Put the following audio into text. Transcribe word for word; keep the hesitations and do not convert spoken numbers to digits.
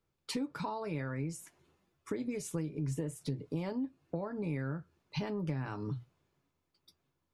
Two collieries previously existed in or near Pengam.